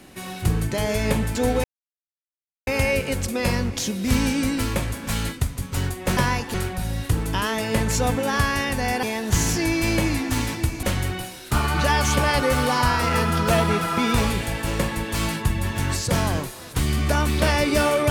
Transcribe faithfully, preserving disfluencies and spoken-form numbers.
Damn the way it's meant to be. Like I am so blind that I can't see. Just let it lie and let it be. So don't play your